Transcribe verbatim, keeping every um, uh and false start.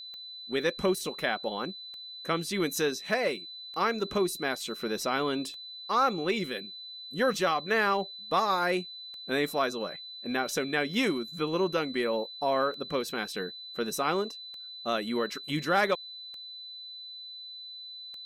with a postal cap on, comes to you and says, hey, I'm the postmaster for this island. I'm leaving. Your job now. Bye. And then he flies away. And now, so now you, the little dung beetle, are the postmaster for this island. Uh, you are, you drag a